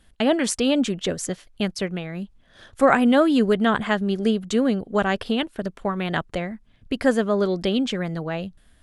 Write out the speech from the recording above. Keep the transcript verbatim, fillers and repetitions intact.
"I understand you, Joseph," answered Mary, "for I know you would not have me leave doing what I can for the poor man up there, because of a little danger in the way.